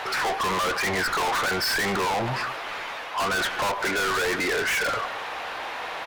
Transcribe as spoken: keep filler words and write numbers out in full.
for promoting his girlfriend's singles on his popular radio show.